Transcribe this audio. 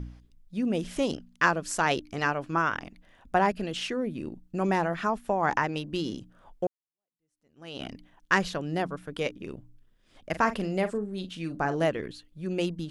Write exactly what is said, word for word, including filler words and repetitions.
You may think out of sight and out of mind, but I can assure you, no matter how far I may be or distant land, I shall never forget you. If I can never reach you by letters, you may be